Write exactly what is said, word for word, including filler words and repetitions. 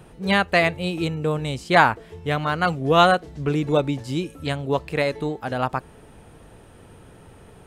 nya T N I Indonesia, yang mana gua beli dua biji, yang gua kira itu adalah pakai